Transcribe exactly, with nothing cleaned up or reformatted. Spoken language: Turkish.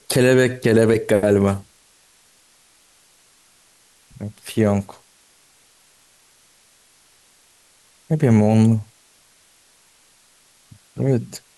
Kelebek kelebek galiba. Fiyonk. Ne bileyim onu. Evet.